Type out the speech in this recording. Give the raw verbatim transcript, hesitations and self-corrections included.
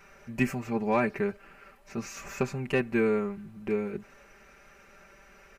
défenseur droit avec euh, soixante-quatre de, de